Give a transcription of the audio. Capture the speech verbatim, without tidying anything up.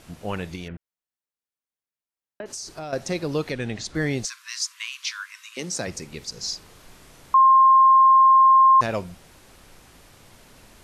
on a D M. Let's uh, take a look at an experience of this nature and the insights it gives us. That'll